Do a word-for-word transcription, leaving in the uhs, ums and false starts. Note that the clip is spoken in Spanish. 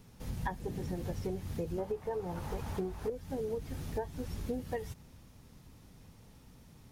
Hace presentaciones periódicamente, incluso en muchos casos in persona.